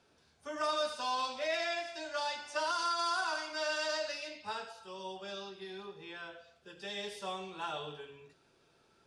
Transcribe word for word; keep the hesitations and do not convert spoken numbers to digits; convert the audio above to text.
For our song is the right time, early in Padstow will you hear the day song loud and